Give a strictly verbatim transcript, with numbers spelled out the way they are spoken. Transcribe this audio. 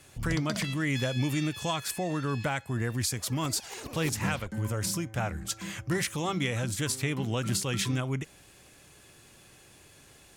pretty much agree that moving the clocks forward or backward every six months plays havoc with our sleep patterns. British Columbia has just tabled legislation that would